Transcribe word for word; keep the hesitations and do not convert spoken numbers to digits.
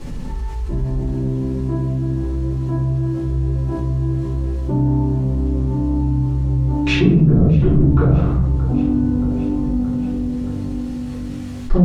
Księga Luka.